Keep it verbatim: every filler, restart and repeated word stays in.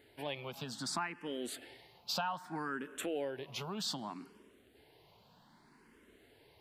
with his disciples southward toward Jerusalem.